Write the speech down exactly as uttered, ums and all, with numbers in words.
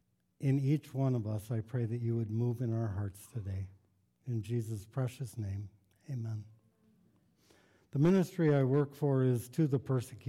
in each one of us, I pray that you would move in our hearts today. In Jesus' precious name, amen. The ministry I work for is To the Persecuted.